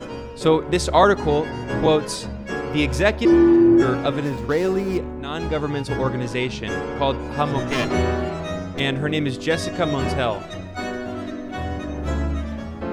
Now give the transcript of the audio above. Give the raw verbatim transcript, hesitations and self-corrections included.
So this article quotes the executive of an Israeli non-governmental organization called HaMoked, and her name is Jessica Montel.